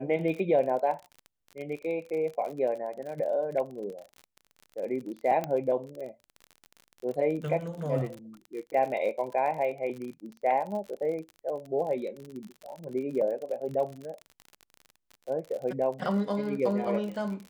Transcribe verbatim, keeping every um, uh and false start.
Nên đi cái giờ nào ta? Nên đi cái cái khoảng giờ nào cho nó đỡ đông người? Sợ đi buổi sáng hơi đông nè. Tôi thấy đúng, các đúng gia đình cha mẹ con cái hay hay đi buổi sáng á, tôi thấy các ông bố hay dẫn đi buổi sáng mà đi cái giờ đó có vẻ hơi đông đó. Tới sợ hơi đông. Ông ông ông ông yên tâm,